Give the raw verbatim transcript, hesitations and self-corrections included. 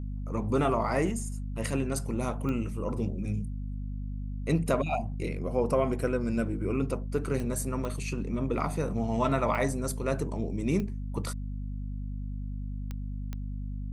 ربنا لو عايز هيخلي الناس كلها، كل اللي في الارض مؤمنين. انت بقى يعني، هو طبعا بيكلم النبي بيقول له انت بتكره الناس ان هم يخشوا الايمان بالعافيه، ما هو انا لو عايز الناس كلها تبقى مؤمنين كنت